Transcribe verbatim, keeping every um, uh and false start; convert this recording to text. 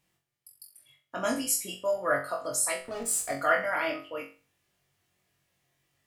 Among these people were a couple of cyclists, a gardener I employed